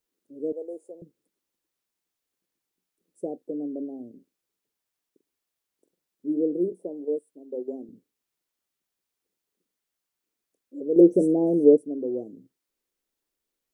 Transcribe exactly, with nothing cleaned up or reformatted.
Revelation chapter number nine. We will read from verse number one. Revelation nine, verse number one.